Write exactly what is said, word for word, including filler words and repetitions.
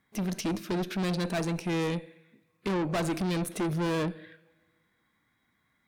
divertido. Foi dos primeiros natais em que eu basicamente tive